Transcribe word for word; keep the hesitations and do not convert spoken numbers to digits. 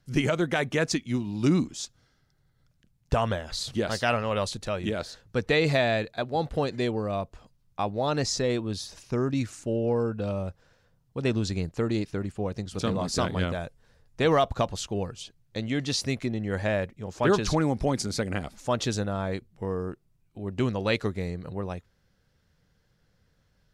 the other guy gets it, you lose. Dumbass. Yes. Like, I don't know what else to tell you. Yes. But they had, at one point they were up, I want to say it was thirty-four to, what did they lose again? thirty-eight thirty-four, I think is what something they lost. Like something that, like yeah. that. They were up a couple scores. And you're just thinking in your head, you know, Funches. They were up twenty-one points in the second half. Funches and I were were doing the Laker game, and we're like,